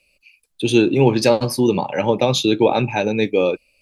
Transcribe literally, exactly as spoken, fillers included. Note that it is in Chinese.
就是因为我是江苏的嘛，然后当时给我安排了那个